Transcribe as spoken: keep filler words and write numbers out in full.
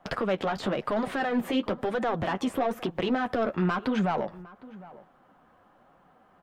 V tlačovej konferencii to povedal bratislavský primátor Matúš Valo.